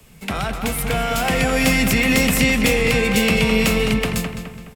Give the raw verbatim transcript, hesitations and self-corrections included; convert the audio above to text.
Отпускаю, иди, лети, беги.